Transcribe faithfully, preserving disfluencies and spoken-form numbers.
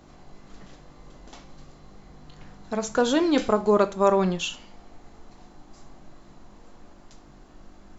расскажи мне про город воронеж